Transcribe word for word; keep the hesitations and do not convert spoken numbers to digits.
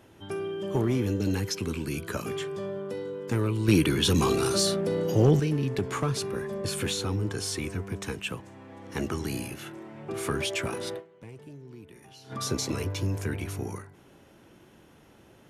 or even the next Little League coach. There are leaders among us. All they need to prosper is for someone to see their potential and believe. First Trust. Banking leaders since nineteen thirty-four.